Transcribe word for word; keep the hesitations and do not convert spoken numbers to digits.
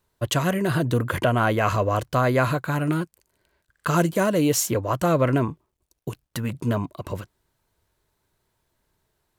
अचारिणः दुर्घटनायाः वार्तायाः कारणात् कार्यालयस्य वातावरणम् उद्विग्नम् अभवत्।